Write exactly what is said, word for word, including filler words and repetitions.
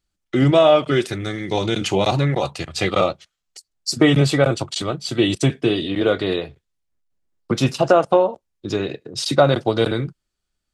음악을 듣는 거는 좋아하는 것 같아요. 제가 집에 있는 시간은 적지만 집에 있을 때 유일하게 굳이 찾아서 이제 시간을 보내는